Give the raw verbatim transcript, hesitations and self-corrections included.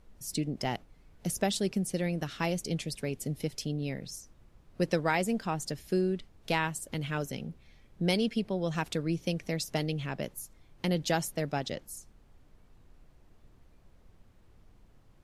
student debt, especially considering the highest interest rates in fifteen years. With the rising cost of food, gas, and housing, many people will have to rethink their spending habits and adjust their budgets.